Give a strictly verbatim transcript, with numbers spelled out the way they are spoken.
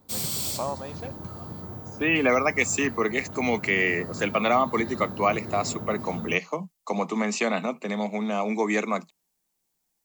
preocupado, me dice. Sí, la verdad que sí, porque es como que, o sea, el panorama político actual está súper complejo. Como tú mencionas, ¿no? Tenemos una, un gobierno